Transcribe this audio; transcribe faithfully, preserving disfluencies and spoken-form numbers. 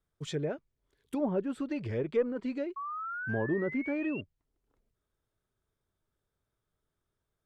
કૌશલ્યા, તું હજુ સુધી ઘેર કેમ નથી ગઈ? મોડું નથી થઈ રહ્યું?